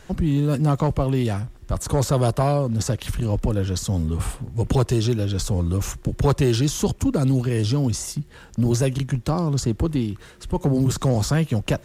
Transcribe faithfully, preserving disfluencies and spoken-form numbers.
Puis il a encore parlé hier. Le Parti conservateur ne sacrifiera pas la gestion de l'offre. Va protéger la gestion de l'offre. Pour protéger, surtout dans nos régions ici, nos agriculteurs, là, c'est pas des. C'est pas comme au Wisconsin qui ont quatre